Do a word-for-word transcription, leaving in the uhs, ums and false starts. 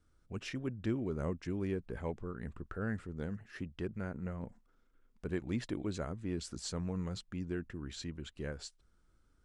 What she would do without Juliet to help her in preparing for them, she did not know, but at least it was obvious that someone must be there to receive his guests.